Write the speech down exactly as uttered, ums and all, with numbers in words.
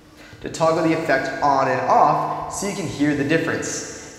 to toggle the effect on and off so you can hear the difference.